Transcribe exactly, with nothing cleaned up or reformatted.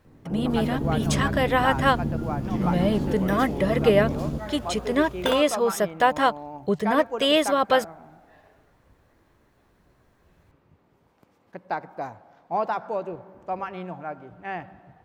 आदमी मेरा पीछा कर रहा था। मैं इतना डर गया कि जितना तेज हो सकता था उतना तेज वापस Ketar-ketar. Oh tak apa tu. Tamak ninoh lagi. Eh.